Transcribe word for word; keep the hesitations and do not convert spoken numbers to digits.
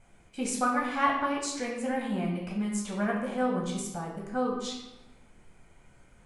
She swung her hat by its strings in her hand and commenced to run up the hill when she spied the coach.